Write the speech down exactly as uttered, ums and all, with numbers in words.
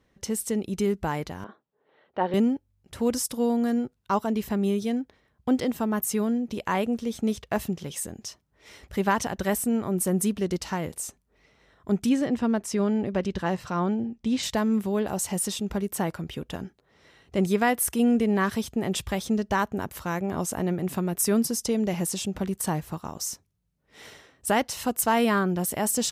Polizistin Idil Beider. Darin Todesdrohungen, auch an die Familien, und Informationen, die eigentlich nicht öffentlich sind. Private Adressen und sensible Details. Und diese Informationen über die drei Frauen, die stammen wohl aus hessischen Polizeicomputern. Denn jeweils gingen den Nachrichten entsprechende Datenabfragen aus einem Informationssystem der hessischen Polizei voraus. Seit vor zwei Jahren das erste